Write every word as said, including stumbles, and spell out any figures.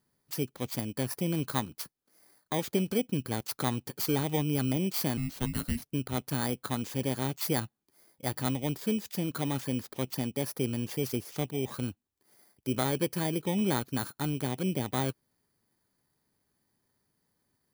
Prozent der Stimmen kommt. Auf dem dritten Platz kommt Sławomir Mencen von der rechten Partei Konfederacja. Er kann rund fünfzehn Komma fünf Prozent der Stimmen für sich verbuchen. Die Wahlbeteiligung lag nach Angaben der Wahl